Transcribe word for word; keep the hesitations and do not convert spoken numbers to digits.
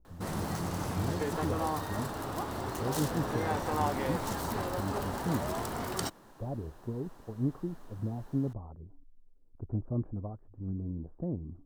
That is, growth or increase of mass in the body. The consumption of oxygen remaining the same,